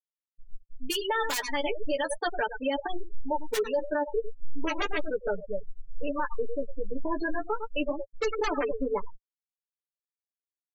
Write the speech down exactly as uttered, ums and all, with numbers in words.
ବିନା ବାଧାରେ ଫେରସ୍ତ ପ୍ରକ୍ରିୟା ପାଇଁ ମୋ କୋରିୟର ପ୍ରତି ବହୁତ କୃତଜ୍ଞ। ଏହା ଏତେ ସୁବିଧାଜନକ ଏବଂ ଶୀଘ୍ର ହୋଇଥିଲା।